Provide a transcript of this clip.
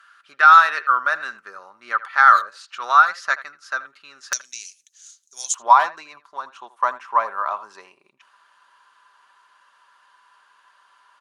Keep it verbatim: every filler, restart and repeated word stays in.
He died at Ermenonville, near Paris, July second, seventeen seventy-eight, the most widely influential French writer of his age.